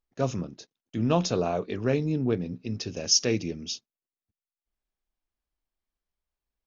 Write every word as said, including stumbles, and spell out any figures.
Government, do not allow Iranian women into their stadiums.